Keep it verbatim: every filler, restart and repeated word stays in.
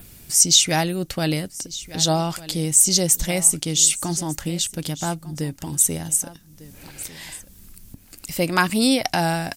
Si je suis allée aux toilettes, si genre aux toilettes, que si je stresse et que je suis concentrée, je suis pas capable de penser à ça. Fait que Marie, euh,